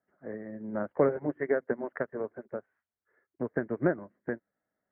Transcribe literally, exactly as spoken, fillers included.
En la escuela de música tenemos casi doscientos menos,